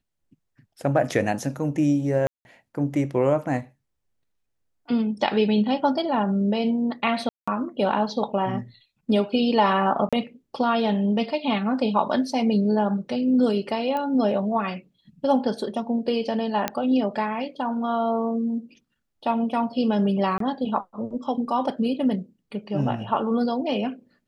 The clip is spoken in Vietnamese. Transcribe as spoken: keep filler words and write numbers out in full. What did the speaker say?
Xong bạn chuyển hẳn sang công ty ờ, công ty product này. Ừ, tại vì mình thấy con thích làm bên outsource lắm, kiểu outsource Ừ. là nhiều khi là ở bên client, bên khách hàng á, thì họ vẫn xem mình là một cái người cái ờ, người ở ngoài chứ không thực sự trong công ty, cho nên là có nhiều cái trong ờ, trong trong khi mà mình làm á, thì họ cũng không có bật mí cho mình, kiểu kiểu vậy, Ừ. họ luôn luôn giấu nghề á.